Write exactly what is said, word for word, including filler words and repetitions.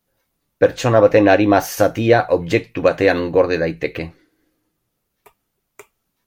Pertsona baten arima zatia objektu batean gorde daiteke.